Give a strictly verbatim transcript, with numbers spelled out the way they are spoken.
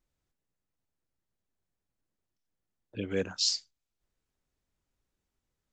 De veras.